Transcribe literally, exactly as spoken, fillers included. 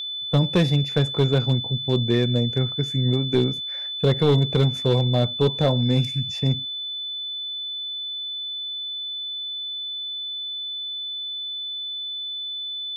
Tanta gente faz coisa ruim com poder, né? Então eu fico assim, meu Deus, será que eu vou me transformar totalmente?